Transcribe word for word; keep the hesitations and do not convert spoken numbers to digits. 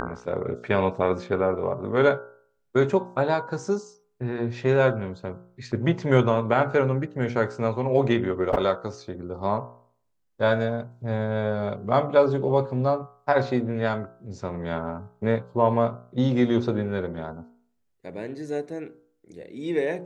Mesela böyle piyano tarzı şeyler de vardı. Böyle böyle çok alakasız e, şeyler dinliyorum mesela. İşte Bitmiyor'dan, Ben Fero'nun Bitmiyor şarkısından sonra o geliyor böyle alakasız şekilde ha. Yani e, ben birazcık o bakımdan her şeyi dinleyen bir insanım ya. Ne kulağıma iyi geliyorsa dinlerim yani. Ya bence zaten ya iyi veya